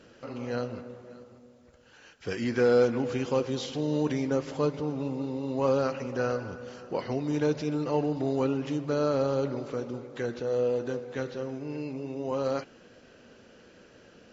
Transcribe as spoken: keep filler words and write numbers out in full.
فإذا نفخ في الصور نفخة واحدة وحملت الأرض والجبال فدكتا دكة واحدة